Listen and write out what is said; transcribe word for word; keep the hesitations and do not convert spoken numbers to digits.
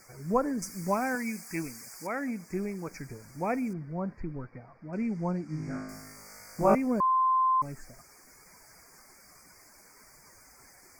What is? Why are you doing it? Why are you doing what you're doing? Why do you want to work out? Why do you want to eat out? Why do you want to lifestyle?